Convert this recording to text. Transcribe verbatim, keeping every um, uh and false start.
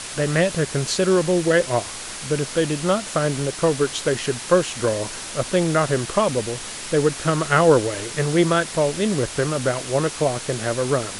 They met a considerable way off, but if they did not find in the coverts they should first draw, a thing not improbable, they would come our way, and we might fall in with them about one o'clock and have a run.